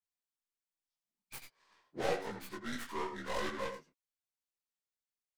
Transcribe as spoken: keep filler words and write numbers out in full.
Welcome to the Bistro United.